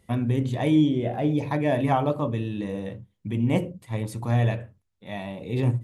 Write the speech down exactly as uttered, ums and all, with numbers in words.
فان بيج، اي اي حاجه ليها علاقه بال بالنت هيمسكوها لك، يعني ايجنت